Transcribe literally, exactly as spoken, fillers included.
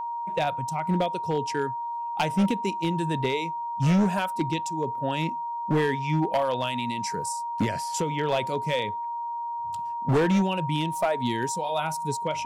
like that, but talking about the culture, I think at the end of the day, you have to get to a point where you are aligning interests. Yes. So you're like, okay, where do you want to be in five years? So I'll ask this question.